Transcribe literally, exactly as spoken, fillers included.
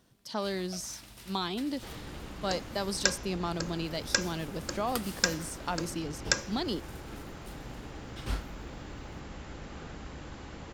teller's mind, but that was just the amount of money that he wanted to withdraw because obviously his money.